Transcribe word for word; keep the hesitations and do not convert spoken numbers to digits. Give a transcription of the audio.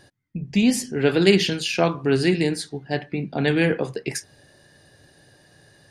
These revelations shocked Brazilians who had been unaware of the existence.